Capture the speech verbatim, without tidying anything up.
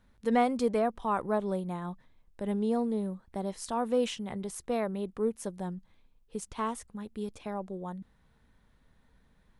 The men did their part readily now, but Emil knew that if starvation and despair made brutes of them, his task might be a terrible one.